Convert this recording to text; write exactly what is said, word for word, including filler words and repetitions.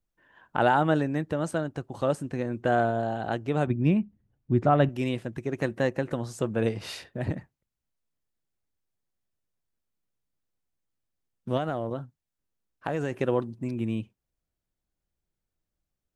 على امل ان انت مثلا انت كو- خلاص انت انت هتجيبها بجنيه ويطلع لك جنيه، فانت كده كلت كلت مصاصه ببلاش. وانا والله حاجه زي كده برضو اتنين جنيه.